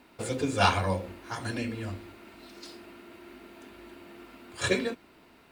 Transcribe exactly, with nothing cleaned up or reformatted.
حضرت زهرا همه نمیان. خیلی